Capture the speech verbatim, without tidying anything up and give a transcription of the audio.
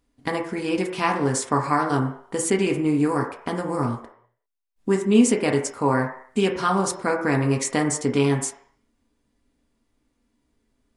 and a creative catalyst for Harlem, the city of New York, and the world. With music at its core, the Apollo's programming extends to dance,